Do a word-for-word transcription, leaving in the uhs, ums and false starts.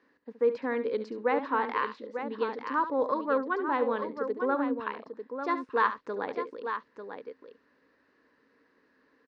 as they turned into red-hot ashes and began to topple over one by one into the glowing pile. Jess laughed delightedly.